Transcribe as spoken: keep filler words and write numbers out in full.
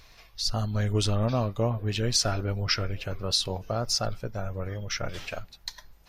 سرمایه‌گذاران آگاه به جای سلب مشارکت و صحبت، صرف درباره مشارکت